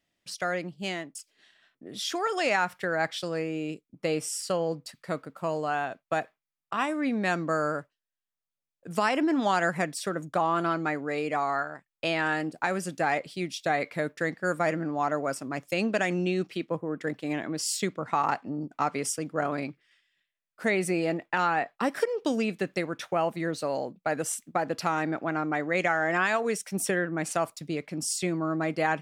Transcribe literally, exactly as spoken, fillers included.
starting hint. Shortly after, actually, they sold to Coca-Cola, but I remember vitamin water had sort of gone on my radar, and I was a diet, huge Diet Coke drinker. Vitamin water wasn't my thing, but I knew people who were drinking it. It was super hot and obviously growing crazy. And uh, I couldn't believe that they were twelve years old by this by the time it went on my radar. And I always considered myself to be a consumer. My dad